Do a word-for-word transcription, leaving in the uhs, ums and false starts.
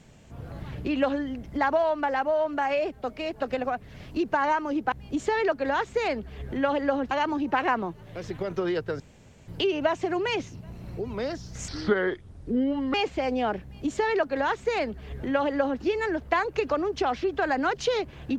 Y los, la bomba, la bomba, esto, que esto, que lo... Y pagamos y pagamos. ¿Y sabe lo que lo hacen? Los, los pagamos y pagamos. ¿Hace cuántos días están? Y va a ser un mes. ¿Un mes? Sí. Un mes, señor. ¿Y sabe lo que lo hacen? Los, los llenan los tanques con un chorrito a la noche y